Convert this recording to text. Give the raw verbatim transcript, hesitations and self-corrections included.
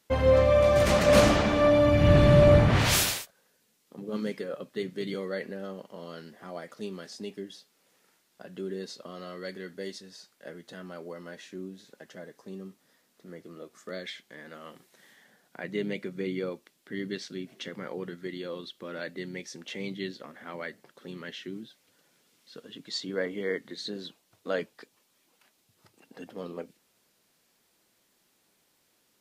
I'm gonna make an update video right now on how I clean my sneakers. I do this on a regular basis. Every time I wear my shoes, I try to clean them to make them look fresh. And um, I did make a video previously, check my older videos, but I did make some changes on how I clean my shoes. So as you can see right here, this is like the one of my